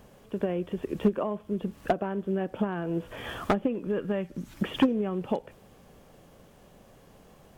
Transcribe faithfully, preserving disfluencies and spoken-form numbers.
today to, to ask them to abandon their plans. I think that they're extremely unpopular.